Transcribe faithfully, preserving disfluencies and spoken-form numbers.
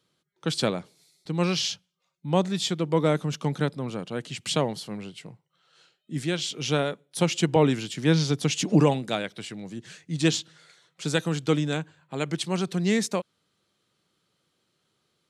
Kościele, ty możesz modlić się do Boga o jakąś konkretną rzecz, o jakiś przełom w swoim życiu. I wiesz, że coś cię boli w życiu, wiesz, że coś ci urąga, jak to się mówi. Idziesz przez jakąś dolinę, ale być może to nie jest to